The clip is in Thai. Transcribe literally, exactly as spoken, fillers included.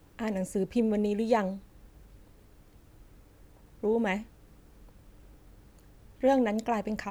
อ่านหนังสือพิมพ์วันนี้หรือยังรู้ไหมเรื่องนั้นกลายเป็นข่าว